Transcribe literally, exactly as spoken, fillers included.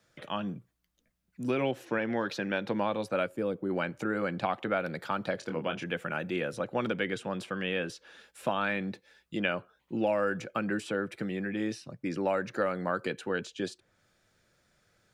on little frameworks and mental models that I feel like we went through and talked about in the context of a bunch of different ideas. Like one of the biggest ones for me is find, you know, large underserved communities, like these large growing markets where it's just